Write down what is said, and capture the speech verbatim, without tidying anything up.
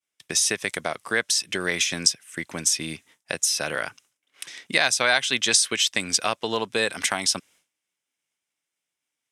specific about grips, durations, frequency, et cetera. Yeah, so I actually just switched things up a little bit. I'm trying something